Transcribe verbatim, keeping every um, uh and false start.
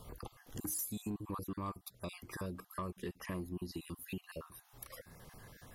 The scene was marked by a drug-counter trans music of free love.